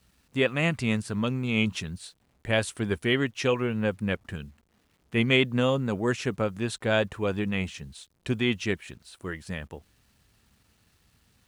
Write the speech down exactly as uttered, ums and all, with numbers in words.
The Atlanteans among the ancients passed for the favorite children of Neptune. They made known the worship of this god to other nations, to the Egyptians, for example.